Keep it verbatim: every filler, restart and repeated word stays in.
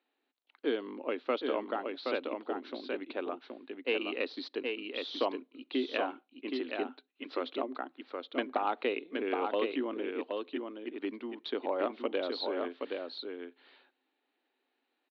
Øhm, og i første øhm, omgang, og i første omgang det vi kalder det vi kalder A I-assistent, A I-assistent som ikke er intelligent i første omgang, i første omgang, men bare gav men bare øh, rådgiverne, øh, rådgiverne et, et vindue til højre for deres, højre for deres øh,